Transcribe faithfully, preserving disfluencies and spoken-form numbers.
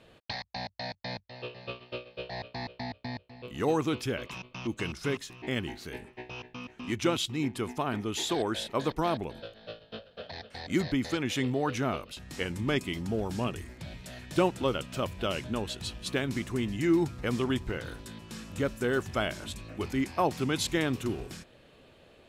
You're the tech who can fix anything. You just need to find the source of the problem. You'd be finishing more jobs and making more money. Don't let a tough diagnosis stand between you and the repair. Get there fast with the ultimate scan tool.